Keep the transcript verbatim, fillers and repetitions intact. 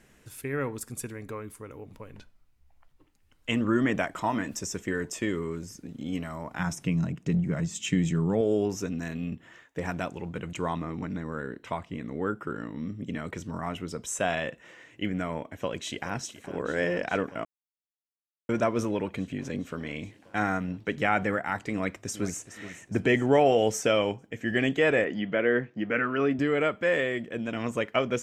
Saphira was considering going for it at one point. And Rue made that comment to Saphira too. It was, you know, asking like, did you guys choose your roles? And then they had that little bit of drama when they were talking in the workroom, you know, because Mirage was upset, even though I felt like she asked for it. I don't know. That was a little confusing for me. Um, but yeah, they were acting like this was the big role. So if you're going to get it, you better, you better really do it up big. And then I was like, oh, this